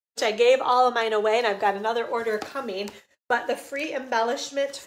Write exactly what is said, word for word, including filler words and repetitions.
I gave all of mine away and I've got another order coming, but the free embellishment